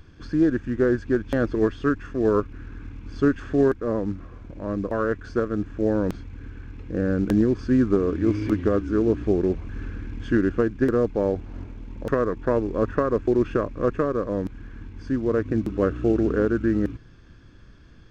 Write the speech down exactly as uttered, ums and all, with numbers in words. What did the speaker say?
See it if you guys get a chance, or search for search for it um, on the R X seven forums, and and you'll see the you'll see the Godzilla photo. Shoot, if I dig it up, I'll I'll try to probably I'll try to Photoshop I'll try to um see what I can do by photo editing.